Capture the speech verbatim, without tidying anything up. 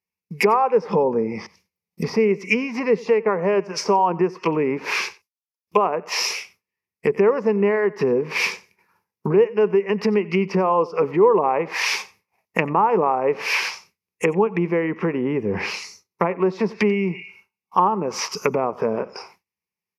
God is holy. You see, it's easy to shake our heads at Saul in disbelief, but if there was a narrative written of the intimate details of your life and my life, it wouldn't be very pretty either, right? Let's just be honest about that.